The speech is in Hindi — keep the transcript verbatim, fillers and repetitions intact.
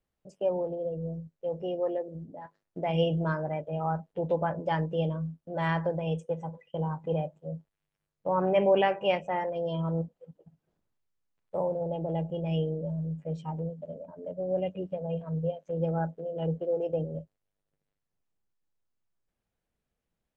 उसके बोल ही रही है क्योंकि वो लोग द- दहेज मांग रहे थे, और तू तो पर- जानती है ना, मैं तो दहेज के सख्त खिलाफ ही रहती हूँ। तो हमने बोला कि ऐसा नहीं है हम। तो उन्होंने बोला कि नहीं, हम फिर शादी नहीं करेंगे। हमने तो बोला ठीक है भाई, हम भी ऐसी जगह अपनी लड़की थोड़ी देंगे।